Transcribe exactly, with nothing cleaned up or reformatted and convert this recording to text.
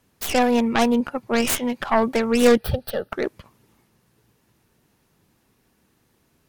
Australian mining corporation called the Rio Tinto Group.